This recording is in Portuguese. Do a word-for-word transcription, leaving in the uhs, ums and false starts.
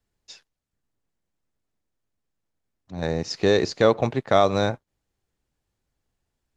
É, isso que é, isso que é o complicado, né?